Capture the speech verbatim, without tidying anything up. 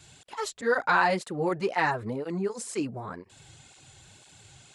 Cast your eyes toward the avenue and you'll see one.